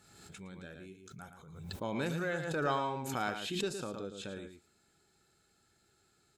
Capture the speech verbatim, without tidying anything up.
مجموعه دریغ نکنید. با مهر و احترام، فرشید سادات شریف.